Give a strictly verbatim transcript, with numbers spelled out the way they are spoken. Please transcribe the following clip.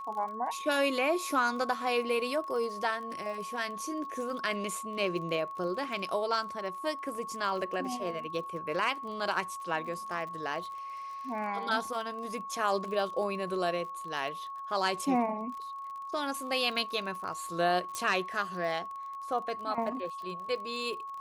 falanlar? Şöyle şu anda daha evleri yok. O yüzden e, şu an için kızın annesinin evinde yapıldı. Hani oğlan tarafı kız için aldıkları Hmm. şeyleri getirdiler. Bunları açtılar, gösterdiler. Ondan Hmm. sonra müzik çaldı, biraz oynadılar, ettiler. Halay çektiler. Hmm. Sonrasında yemek yeme faslı, çay, kahve, sohbet muhabbet Hmm. eşliğinde bir